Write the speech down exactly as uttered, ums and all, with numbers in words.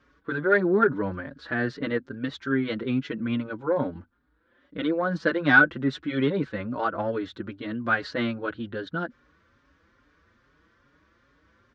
For the very word romance has in it the mystery and ancient meaning of Rome. Anyone setting out to dispute anything ought always to begin by saying what he does not